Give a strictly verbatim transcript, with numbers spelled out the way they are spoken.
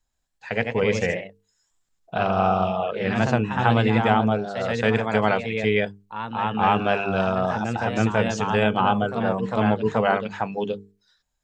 حاجات كويسه يعني. آه يعني مثلا محمد هنيدي عمل آه، صعيدي في الجامعه الامريكيه، عمل آه، حمام في امستردام، عمل آه، رمضان مبروك ابو العالمين حموده.